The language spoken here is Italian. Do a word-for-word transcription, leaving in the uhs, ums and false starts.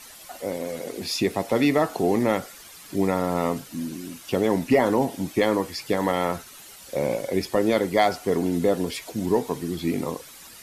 eh, si è fatta viva con una, chiamiamo un piano, un piano che si chiama eh, risparmiare gas per un inverno sicuro, proprio così, no?